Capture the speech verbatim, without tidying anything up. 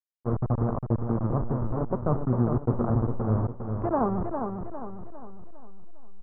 Genau, genau, genau, genau.